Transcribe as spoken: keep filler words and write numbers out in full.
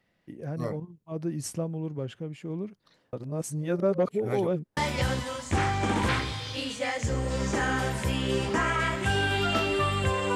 Yani Evet. onun adı İslam olur, başka bir şey olur. Nasıl ya da bak o, o Şöyle. e Jesus assim vai.